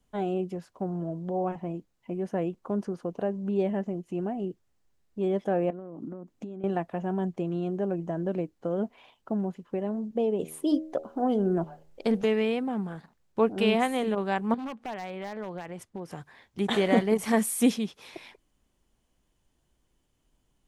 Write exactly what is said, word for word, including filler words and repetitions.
a ellos como bobas, ahí- ellos ahí con sus otras viejas encima y, y ella todavía lo, lo tiene en la casa manteniéndolo y dándole todo como si fuera un bebecito. Uy, no. El bebé de mamá, porque Mm, dejan el sí. hogar mamá para ir al hogar esposa. Literal es así.